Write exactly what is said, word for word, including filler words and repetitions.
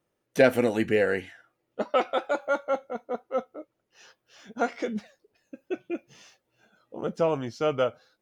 Definitely Barry. I could. I'm gonna tell him you said that.